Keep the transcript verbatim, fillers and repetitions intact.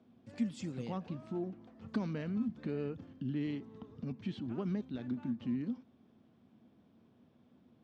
culturelle. Je crois qu'il faut quand même que les, on puisse remettre l'agriculture